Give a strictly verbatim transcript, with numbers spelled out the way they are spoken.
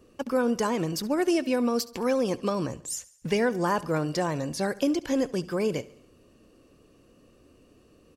Lab-grown diamonds worthy of your most brilliant moments. Their lab-grown diamonds are independently graded.